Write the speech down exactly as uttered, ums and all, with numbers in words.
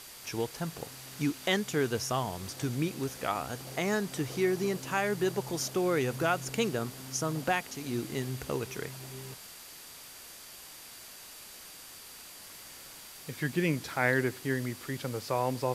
temple. You enter the Psalms to meet with God and to hear the entire biblical story of God's kingdom sung back to you in poetry. If you're getting tired of hearing me preach on the Psalms all